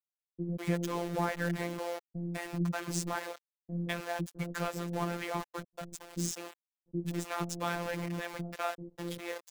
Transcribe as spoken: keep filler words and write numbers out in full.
We had a wider angle, and Clem smiled, and that's because of one of the awkward cuts in the scene. She's not smiling, and then we cut, and she is.